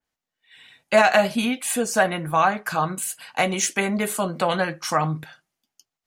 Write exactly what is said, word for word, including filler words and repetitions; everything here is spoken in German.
Er erhielt für seinen Wahlkampf eine Spende von Donald Trump.